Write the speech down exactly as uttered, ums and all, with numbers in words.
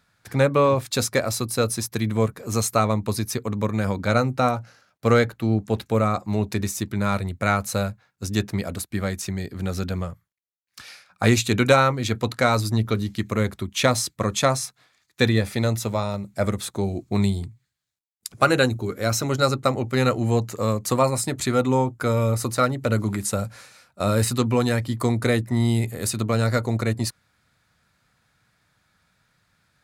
Knebel v České asociaci Streetwork zastávám pozici odborného garanta projektů podpora multidisciplinární práce s dětmi a dospívajícími v N Z D M. A ještě dodám, že podcast vznikl díky projektu Čas pro čas, který je financován Evropskou unií. Pane Daňku, já se možná zeptám úplně na úvod, co vás vlastně přivedlo k sociální pedagogice, jestli to bylo nějaký konkrétní, jestli to byla nějaká konkrétní